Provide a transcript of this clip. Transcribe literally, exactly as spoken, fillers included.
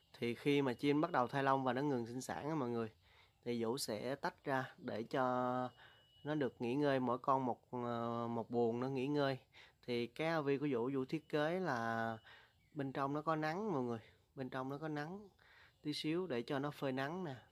Thì khi mà chim bắt đầu thay lông và nó ngừng sinh sản á mọi người, thì Vũ sẽ tách ra để cho nó được nghỉ ngơi, mỗi con một một buồng nó nghỉ ngơi. Thì cái a vê của Vũ, Vũ thiết kế là bên trong nó có nắng mọi người, bên trong nó có nắng tí xíu để cho nó phơi nắng nè.